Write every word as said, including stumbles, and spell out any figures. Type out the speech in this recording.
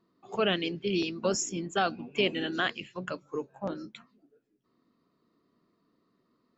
gukorana indirimbo Sinzagutererana ivuga ku rukundo